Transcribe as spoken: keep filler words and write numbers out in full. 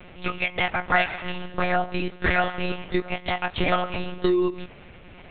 You can never break me, will be thrilling. You can never kill me, lose.